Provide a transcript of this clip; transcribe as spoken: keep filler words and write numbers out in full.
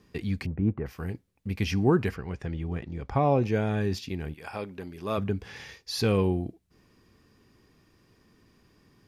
that you can be different because you were different with him. You went and you apologized, you know, you hugged him, you loved him. So